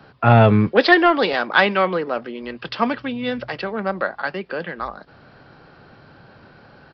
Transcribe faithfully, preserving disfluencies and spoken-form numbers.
Um, Which I normally am. I normally love reunion. Potomac reunions, I don't remember. Are they good or not?